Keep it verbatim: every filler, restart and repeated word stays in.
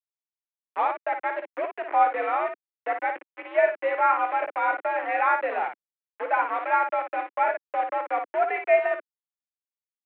हम जखन लुप्त भऽ गेलहुँ जखन प्रिय सेवा हमर पार्षद हेरा देलक मुदा हमरा तो संपर्क तो गप्पो नहीं कैलक।